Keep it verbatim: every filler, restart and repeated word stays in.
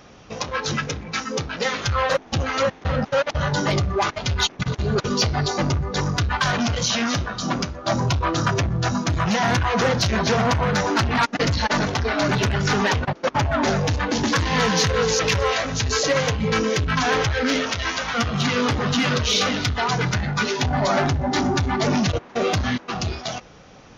You should have thought about it before.